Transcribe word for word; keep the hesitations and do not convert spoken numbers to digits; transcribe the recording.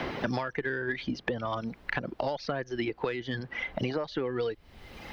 a marketer. He's been on kind of all sides of the equation, and he's also a really